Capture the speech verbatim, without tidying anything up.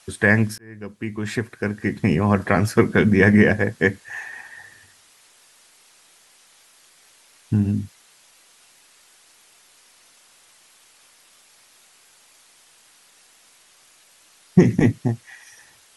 उस टैंक से गप्पी को शिफ्ट करके कहीं और ट्रांसफर कर दिया गया है। हम्म।